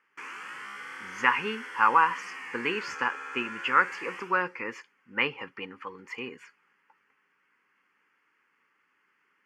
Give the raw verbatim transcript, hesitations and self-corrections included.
Zahi Hawass believes that the majority of the workers may have been volunteers.